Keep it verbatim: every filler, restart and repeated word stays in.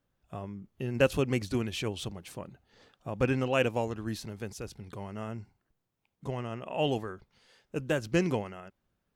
Um, and that's what makes doing the show so much fun. Uh, but in the light of all of the recent events that's been going on, going on all over, that, that's been going on,